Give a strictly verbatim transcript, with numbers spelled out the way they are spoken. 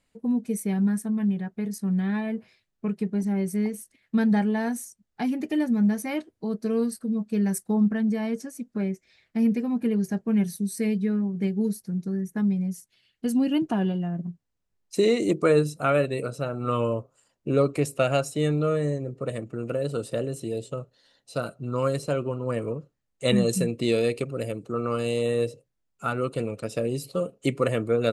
como que sea más a manera personal, porque pues a veces mandarlas, hay gente que las manda a hacer, otros como que las compran ya hechas y pues hay gente como que le gusta poner su sello de gusto, entonces también es, es muy rentable, la verdad. Sí, y pues, a ver, di- o sea, no, lo que estás haciendo en, por ejemplo, en redes sociales y eso, o sea, no es algo nuevo, en el Ujú. sentido de que, por ejemplo, no es algo que nunca se ha visto, y por ejemplo, en